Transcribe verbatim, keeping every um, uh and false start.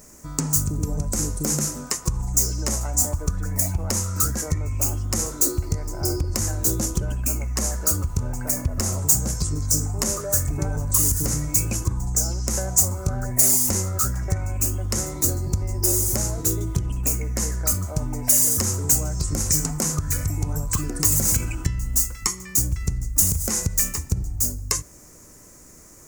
Do what you do. You know I never think twice. You're gonna pass for me. Can I understand the track on the part on the track on the round? What you do. Do what you do. Don't stand in line and kill the time in the brain. Don't you need a light? Politics on all mistakes. Do what you do. Do what you do.